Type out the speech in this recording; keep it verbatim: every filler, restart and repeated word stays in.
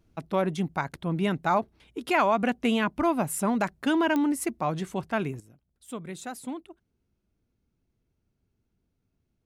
relatório de impacto ambiental e que a obra tenha a aprovação da Câmara Municipal de Fortaleza. Sobre este assunto,